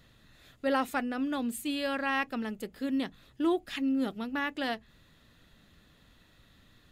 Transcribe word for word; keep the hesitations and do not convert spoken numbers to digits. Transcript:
เวลาฟันน้ำนมซี่แรกกำลังจะขึ้นเนี่ยลูกคันเหงือกมากๆเลย